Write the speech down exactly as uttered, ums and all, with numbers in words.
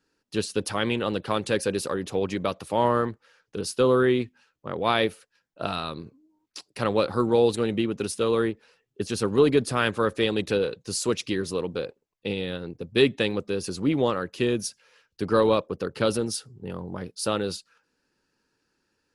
just the timing on the context I just already told you about the farm, the distillery, my wife, um, kind of what her role is going to be with the distillery. It's just a really good time for our family to to switch gears a little bit. And the big thing with this is we want our kids to grow up with their cousins. You know, my son is